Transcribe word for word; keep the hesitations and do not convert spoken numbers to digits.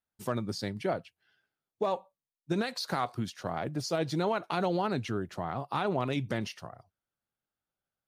in front of the same judge. Well, the next cop who's tried decides, you know what? I don't want a jury trial. I want a bench trial.